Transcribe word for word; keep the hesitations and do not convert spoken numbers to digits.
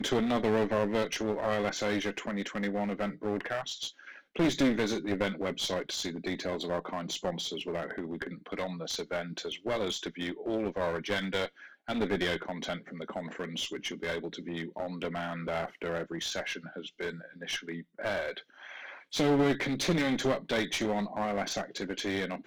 to another of our virtual I L S Asia twenty twenty-one event broadcasts. Please do visit the event website to see the details of our kind sponsors without who we couldn't put on this event, as well as to view all of our agenda and the video content from the conference, which you'll be able to view on demand after every session has been initially aired. So we're continuing to update you on I L S activity and